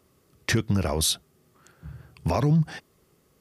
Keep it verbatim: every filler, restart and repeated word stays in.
Türken raus. Warum?